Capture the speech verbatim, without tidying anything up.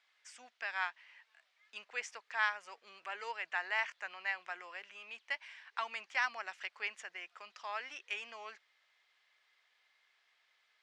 supera in questo caso un valore d'allerta, non è un valore limite, aumentiamo la frequenza dei controlli e inoltre